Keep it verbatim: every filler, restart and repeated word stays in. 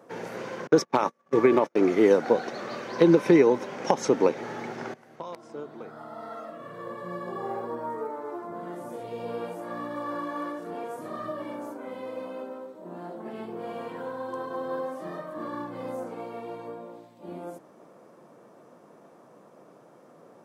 This path, there'll be nothing here, but in the field, possibly. Possibly.